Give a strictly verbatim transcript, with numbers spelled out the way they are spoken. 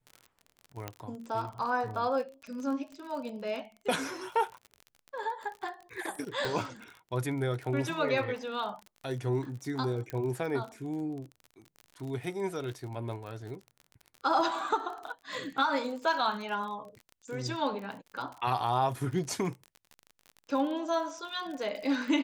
뭐랄까 진짜? 그, 아, 어, 나도 금손 핵주먹인데. 어, 어, 지금 내가 불주먹이야, 경산에 불주먹. 아니 경 지금 아, 내가 경산에 아, 두 두 핵인사를 지금 만난 거야 지금? 아. 나는 인싸가 아니라 응. 불주먹이라니까? 아, 아, 불좀 경선 수면제.